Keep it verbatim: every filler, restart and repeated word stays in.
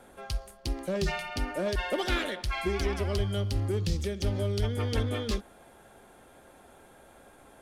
Hey, hey, come on, got it. D J Jungle in, D J Jungle in.